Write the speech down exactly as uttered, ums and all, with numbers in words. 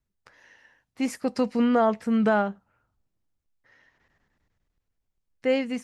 Disko topunun altında. Dev